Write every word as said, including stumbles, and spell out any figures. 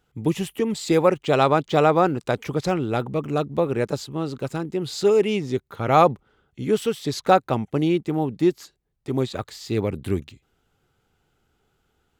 بہٕ چھُس تِم سیور چلاوان چلاوان تتہِ چھُ گژھان لگ بگ لگ بگ رٮ۪تس منٛز گژھان تِم سٲری زِ خراب یُس سُہ سسکا کمپنی تِمو دِژ تِم ٲسۍ اکھ سیور درٛوگۍ